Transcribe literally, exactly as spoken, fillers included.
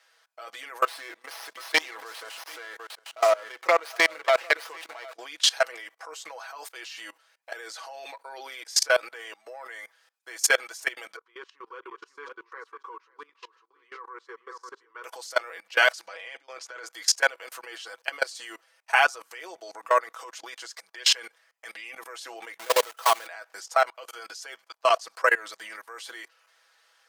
uh, the University, Mississippi State University, I should say, uh, they put out a statement about head coach Mike Leach having a personal health issue at his home early Sunday morning. They said in the statement that the issue led to a decision to transfer Coach Leach to the University of Mississippi Medical Center in Jackson by ambulance. That is the extent of information that M S U has available regarding Coach Leach's condition, and the university will make no other comment at this time other than to say that the thoughts and prayers of the university